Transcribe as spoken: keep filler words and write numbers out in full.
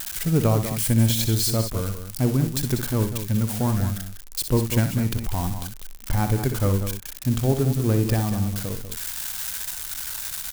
After the dog had finished his supper, I went to the coat in the corner, spoke gently to Pont, patted the coat, and told him to lay down on the coat.